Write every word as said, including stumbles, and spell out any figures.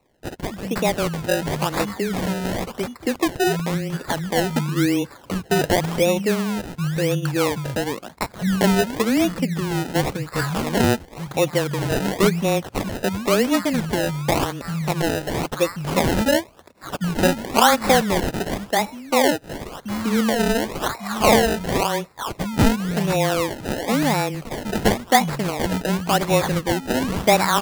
Together, the conversation specifically aimed at those of you who are building in your career. And the career could be working for someone or building your own business, but today we're going to hear from Emma Victor, the author most successful female health-wise entrepreneurs and professionals inside of organizations that